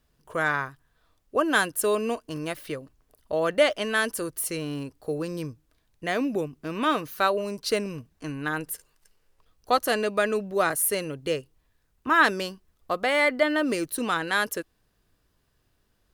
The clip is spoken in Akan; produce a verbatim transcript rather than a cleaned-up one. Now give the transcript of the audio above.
koraa. Wo nantew no nyɛ few. Ɔwɔ dɛ ɛnantew tee kɔ w'enyim, na mbom mma mfa wo nkyɛn mu nnantew. Kɔtɔ ne ba no buaa se no dɛ, Maame, ɔbɛyɛ dɛn na meetum anantew